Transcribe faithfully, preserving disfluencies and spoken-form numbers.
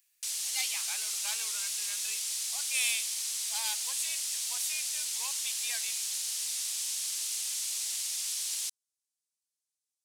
காலை விடு காலை விடு நன்றி நன்றி. ஓகே கொஸ்டின் கொஸ்டின் டு கோபிக்கு அப்படின்னு